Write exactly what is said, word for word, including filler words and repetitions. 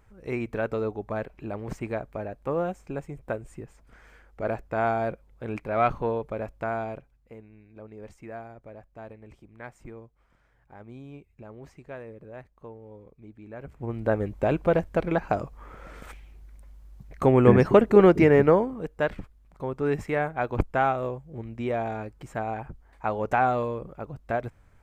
y trato de ocupar la música para todas las instancias, para estar en el trabajo, para estar en la universidad, para estar en el gimnasio. A mí la música de verdad es como mi pilar fundamental para estar relajado. Como lo mejor que uno tiene, ¿no? Estar, como tú decías, acostado, un día quizás agotado, acostar